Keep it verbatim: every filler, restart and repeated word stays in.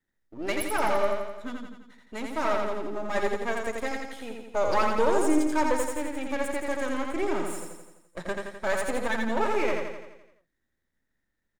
Nem fala. Nem fala. Meu marido parece até que é aqui. Uma dorzinha de cabeça que ele tem, parece que ele está tendo uma criança. Parece que ele vai morrer.